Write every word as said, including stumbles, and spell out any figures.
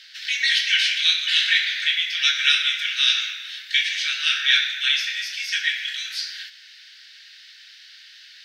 Primești ajutorul economic privitor la Grand Interval, căci ușa Marului acum este deschisă pentru toți.